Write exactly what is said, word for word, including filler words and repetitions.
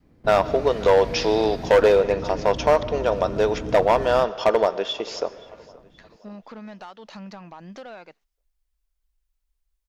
혹은 너 주 거래은행 가서 청약통장 만들고 싶다고 하면 바로 만들 수 있어. 어, 그러면 나도 당장 만들어야겠다.